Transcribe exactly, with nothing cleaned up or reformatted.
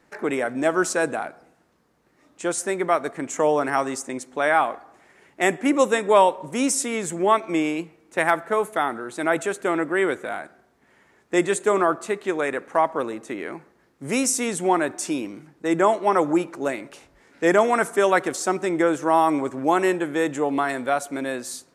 equity. I've never said that. Just think about the control and how these things play out. And people think, well, V Cs want me to have co-founders, and I just don't agree with that. They just don't articulate it properly to you. V Cs want a team. They don't want a weak link. They don't want to feel like if something goes wrong with one individual, my investment is